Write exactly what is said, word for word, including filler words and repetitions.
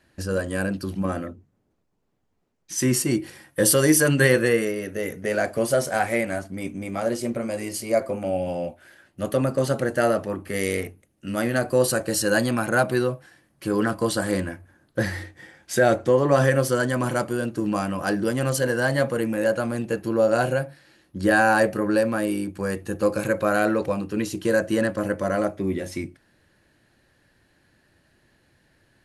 se dañara en tus manos. Sí, sí, eso dicen de, de, de, de las cosas ajenas. Mi, mi madre siempre me decía como, no tome cosas prestadas porque no hay una cosa que se dañe más rápido que una cosa ajena. O sea, todo lo ajeno se daña más rápido en tus manos. Al dueño no se le daña, pero inmediatamente tú lo agarras, ya hay problema y pues te toca repararlo cuando tú ni siquiera tienes para reparar la tuya. Sí,